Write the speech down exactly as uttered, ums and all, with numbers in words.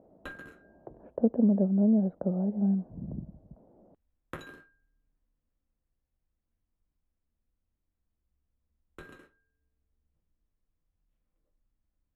Что-то мы давно не разговариваем.